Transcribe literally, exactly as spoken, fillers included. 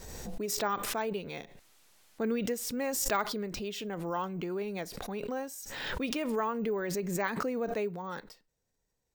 we stop fighting it. When we dismiss documentation of wrongdoing as pointless, we give wrongdoers exactly what they want.